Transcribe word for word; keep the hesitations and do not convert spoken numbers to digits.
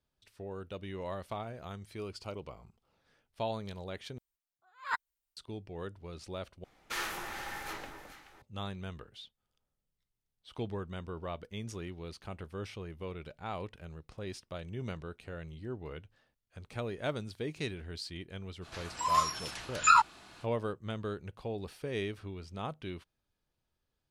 For W R F I, I'm Felix Teitelbaum. Following an election, the school board was left nine members. School board member Rob Ainsley was controversially voted out and replaced by new member Karen Yearwood, and Kelly Evans vacated her seat and was replaced by Jill Tripp. However, member Nicole Lefebvre, who was not due